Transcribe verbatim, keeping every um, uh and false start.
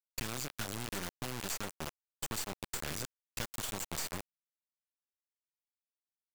quinze avenue de la Pomme de Saint-Ouen, soixante-treize, quatre cent soixante,